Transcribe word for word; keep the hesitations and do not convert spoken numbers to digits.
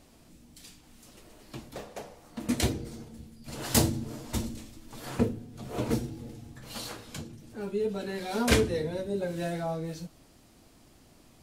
अब ये बनेगा ना, वो देखने में लग जाएगा आगे से।